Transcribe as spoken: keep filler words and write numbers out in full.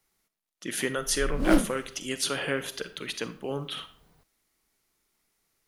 Die Finanzierung erfolgt je zur Hälfte durch den Bund.